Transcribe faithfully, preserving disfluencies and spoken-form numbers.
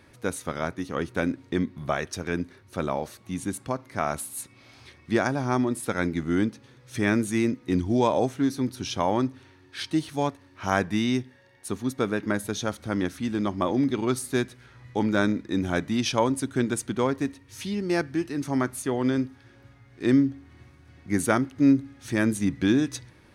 Das verrate ich euch dann im weiteren Verlauf dieses Podcasts. Wir alle haben uns daran gewöhnt, Fernsehen in hoher Auflösung zu schauen. Stichwort H D. Zur Fußball-Weltmeisterschaft haben ja viele nochmal umgerüstet, um dann in H D schauen zu können. Das bedeutet viel mehr Bildinformationen im gesamten Fernsehbild.